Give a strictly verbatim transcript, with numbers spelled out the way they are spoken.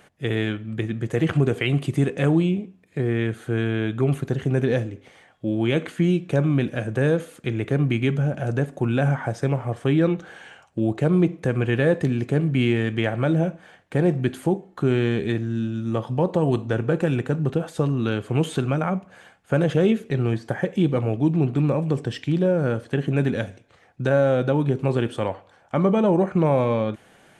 آه، ب- بتاريخ مدافعين كتير قوي آه، في جم في تاريخ النادي الاهلي. ويكفي كم الاهداف اللي كان بيجيبها، اهداف كلها حاسمة حرفيا. وكم التمريرات اللي كان بي بيعملها كانت بتفك آه، اللخبطة والدربكة اللي كانت بتحصل آه، في نص الملعب. فأنا شايف إنه يستحق يبقى موجود من ضمن أفضل تشكيلة في تاريخ النادي الأهلي. ده ده وجهة نظري بصراحة. أما بقى لو رحنا